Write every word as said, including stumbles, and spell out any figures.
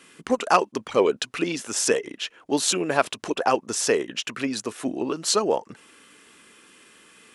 Put out the poet to please the sage will soon have to put out the sage to please the fool, and so on.